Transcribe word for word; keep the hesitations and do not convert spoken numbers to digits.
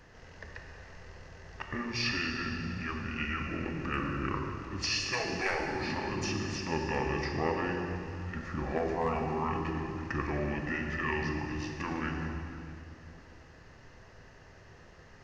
Eu sei your vehicle will appear here. It's still dark, so it's, it's not that it's running. If you hover over it, you get all the details what it's doing.